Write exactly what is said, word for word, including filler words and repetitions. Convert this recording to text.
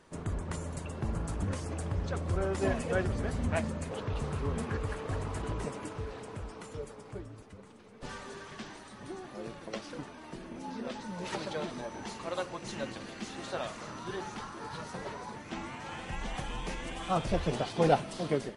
じゃあこれで大丈夫ですね。はい。体こっちになっちゃう。そしたらずれず。あ、来た来た来た。これだ。オッケーオッケー。